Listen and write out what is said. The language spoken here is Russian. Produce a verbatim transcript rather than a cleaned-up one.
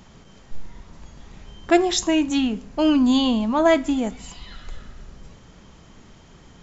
конечно иди умнее молодец